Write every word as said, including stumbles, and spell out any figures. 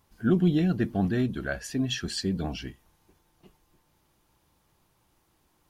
L'Aubrière dépendait de la sénéchaussée d'Angers.